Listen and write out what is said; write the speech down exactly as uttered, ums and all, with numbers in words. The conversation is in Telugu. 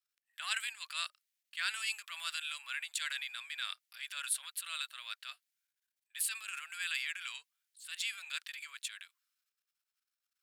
డార్విన్ ఒక క్యానోయింగ్ ప్రమాదంలో మరణించాడని నమ్మిన ఐదారు సంవత్సరాల తర్వాత డిసెంబరు రెండు వేల ఏడులో సజీవంగా తిరిగి వచ్చాడు.